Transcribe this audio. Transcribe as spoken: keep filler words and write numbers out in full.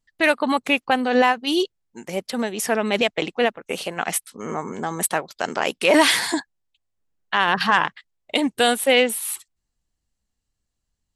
pero como que cuando la vi, de hecho me vi solo media película porque dije, no, esto no, no me está gustando, ahí queda. Ajá. Entonces,